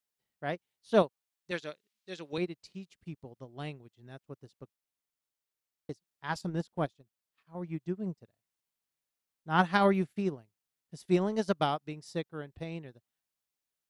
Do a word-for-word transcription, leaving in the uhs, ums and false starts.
right? So there's a there's a way to teach people the language, and that's what this book is. Ask them this question: how are you doing today? Not how are you feeling, because feeling is about being sick or in pain, or the